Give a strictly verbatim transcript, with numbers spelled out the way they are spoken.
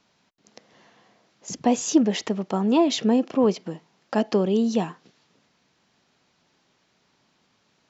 спасибо что выполняешь мои просьбы которые я